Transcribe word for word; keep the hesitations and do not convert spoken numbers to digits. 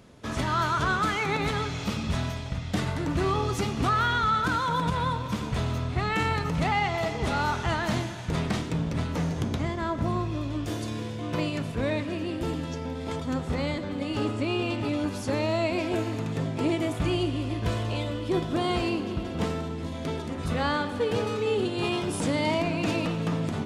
Driving me insane.